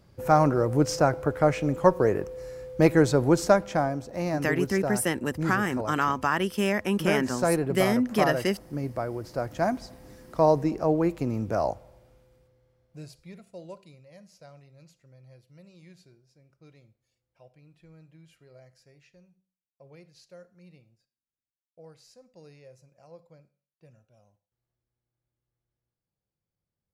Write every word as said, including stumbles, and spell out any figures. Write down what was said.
Founder of Woodstock Percussion Incorporated, makers of Woodstock chimes and thirty-three percent with Prime on all body care and candles. Very excited about then a get a fifth made by Woodstock Chimes called the Awakening Bell. This beautiful looking and sounding instrument has many uses, including helping to induce relaxation, a way to start meetings, or simply as an eloquent dinner bell.